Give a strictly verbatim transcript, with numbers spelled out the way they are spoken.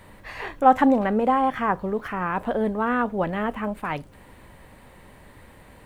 เราทำอย่างนั้นไม่ได้ค่ะคุณลูกค้าเผอิญว่าหัวหน้าทางฝ่าย